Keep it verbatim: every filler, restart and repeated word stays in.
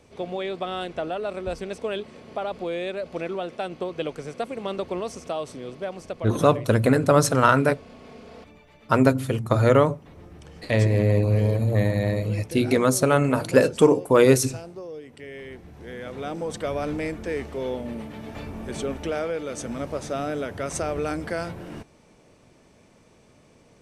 cómo ellos van a entablar las relaciones con él para poder ponerlo al tanto de lo que se está firmando con los Estados Unidos. Veamos esta parte. بالظبط، لكن انت مثلا عندك عندك في القاهرة آه، هتيجي مثلا هتلاقي طرق كويسة. Hablamos cabalmente con el señor Claver la semana pasada en la Casa Blanca.